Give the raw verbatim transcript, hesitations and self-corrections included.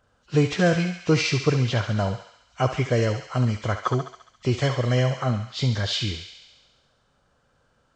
लैथोआरि दस्युफोरनि जाहोनाव आफ्रिकायाव आंनि ट्राकखौ दैथायहरनायाव आं जिंगा सियो।